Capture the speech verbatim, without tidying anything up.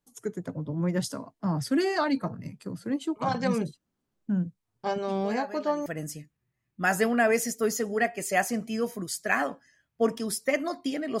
作ってたこと思い出したわ。ああ、それありかもね。今日それにしようかな。まあでも、うん。あの、親子丼。Más de una vez estoy segura que se ha sentido frustrado porque usted no tiene los